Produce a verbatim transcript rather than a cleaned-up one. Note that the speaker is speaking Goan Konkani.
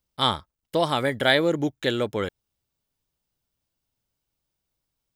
आं, तो हांवें ड्रायवर बूक केल्लो पळय.